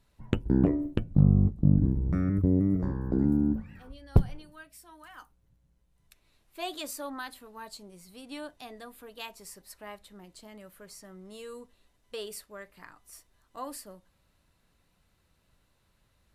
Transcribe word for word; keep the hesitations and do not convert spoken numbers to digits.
And you know, and it works so well. Thank you so much for watching this video, and don't forget to subscribe to my channel for some new bass workouts. Also,